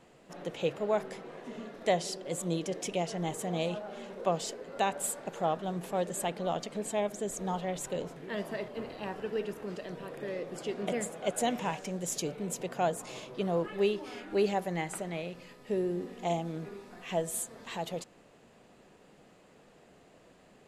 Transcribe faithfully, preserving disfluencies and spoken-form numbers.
The paperwork mm-hmm. that is needed to get an S N A, but that's a problem for the psychological services, not our school. And it's inevitably just going to impact the, the students it's, here? It's impacting the students because, you know, we we have an S N A who um, has had her